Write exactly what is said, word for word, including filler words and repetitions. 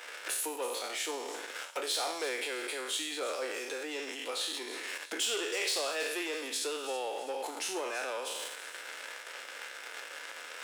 fodboldtradition. Og det samme kan jo, kan jo sige sig, og da V M i Brasilien. Betyder det ekstra at have et V M i et sted, hvor, hvor kulturen er der også?